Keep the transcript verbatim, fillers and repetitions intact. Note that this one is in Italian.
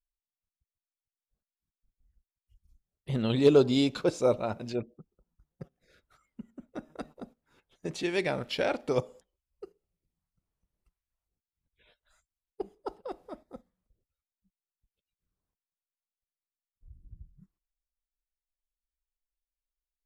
E non glielo dico, sta ragione. Dici vegano, certo.